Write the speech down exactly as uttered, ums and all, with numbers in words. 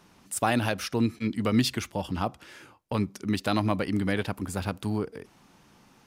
zweieinhalb Stunden über mich gesprochen habe und mich dann nochmal bei ihm gemeldet habe und gesagt habe, du,